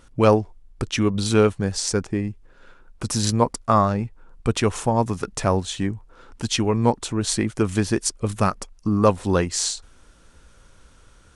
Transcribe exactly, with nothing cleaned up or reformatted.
Well, but you observe, miss, said he, that it is not I, but your father that tells you that you are not to receive the visits of that Lovelace.